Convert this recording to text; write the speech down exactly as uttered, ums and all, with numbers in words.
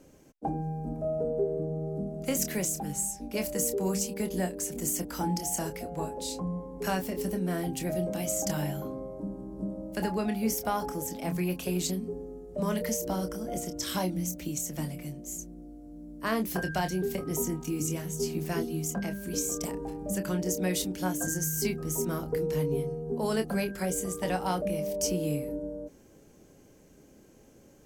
This Christmas, give the sporty good looks of the Seconda Circuit watch, perfect for the man driven by style. For the woman who sparkles at every occasion, Monica Sparkle is a timeless piece of elegance. And for the budding fitness enthusiast who values every step, Seconda's Motion Plus is a super smart companion, all at great prices that are our gift to you.